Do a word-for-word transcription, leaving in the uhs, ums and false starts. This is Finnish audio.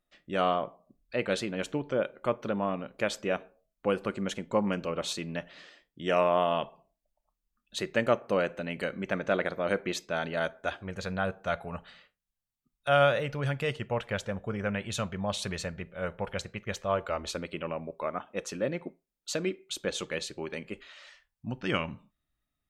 Ja ei kai siinä, jos tuutte katselemaan kästiä, voitte toki myöskin kommentoida sinne, ja sitten katsoa, että niinkö, mitä me tällä kertaa höpistään, ja että miltä se näyttää, kun ää, ei tule ihan keikki-podcastia, mutta kuitenkin tämmöinen isompi, massiivisempi ää, podcasti pitkästä aikaa, missä mekin ollaan mukana. Että silleen niin kuin semi-spessukeissi kuitenkin. Mutta joo.